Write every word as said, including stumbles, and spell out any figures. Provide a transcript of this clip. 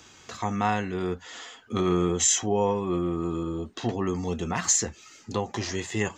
mal euh, euh, soit euh, pour le mois de mars. Donc je vais faire